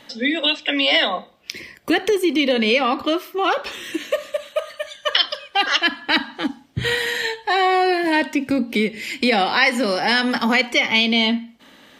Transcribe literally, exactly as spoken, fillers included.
Wie ruft er mich eh an? Gut, dass ich dich dann eh angerufen habe. ah, hat die Cookie. Ja, also, ähm, heute eine